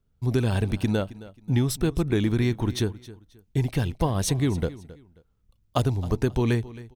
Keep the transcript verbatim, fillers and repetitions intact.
മുതൽ ആരംഭിക്കുന്ന news paper ഡെലിവറിയെക്കുറിച്ച് എനിക്ക് അല്പം ആശങ്കയുണ്ട്. അത് മുമ്പത്തെ പോലെ